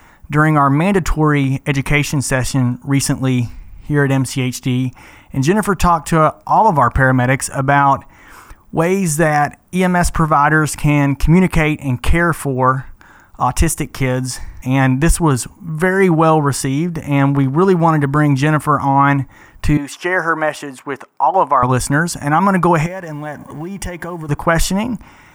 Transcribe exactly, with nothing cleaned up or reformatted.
during our mandatory education session recently here at M C H D, and Jennifer talked to all of our paramedics about ways that E M S providers can communicate and care for autistic kids. And this was very well received, and we really wanted to bring Jennifer on to share her message with all of our listeners. And I'm going to go ahead and let Lee take over the questioning.